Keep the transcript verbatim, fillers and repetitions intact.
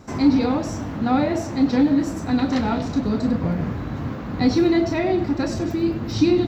N G Os, lawyers, and journalists are not allowed to go to the border. A humanitarian catastrophe shielded